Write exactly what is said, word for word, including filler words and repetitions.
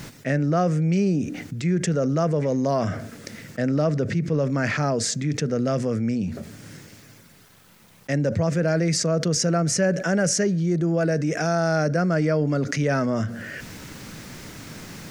and love me due to the love of Allah, and love the people of my house due to the love of me. And the Prophet ﷺ said, Ana sayyidu waladi Adama yawm al-qiyamah.